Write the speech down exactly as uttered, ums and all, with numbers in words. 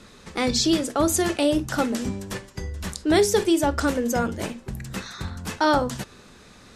And she is also a common. Most of these are commons, aren't they? Oh,